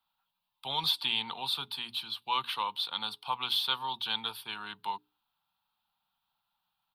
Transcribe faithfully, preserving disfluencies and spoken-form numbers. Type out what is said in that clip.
Bornstein also teaches workshops and has published several gender theory books.